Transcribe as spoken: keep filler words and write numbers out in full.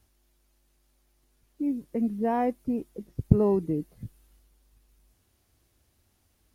His anxiety exploded.